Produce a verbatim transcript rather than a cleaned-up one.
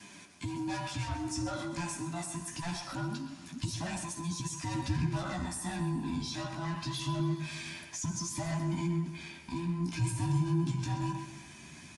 Kinderkranz, das und das jetzt gleich kommt. Ich weiß es nicht, es könnte überall sein. Ich hab heute schon sozusagen in, in kristallinen Gittern